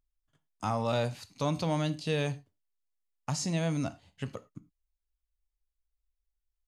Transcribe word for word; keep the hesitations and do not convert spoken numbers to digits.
Ale v tomto momente asi neviem, že pr-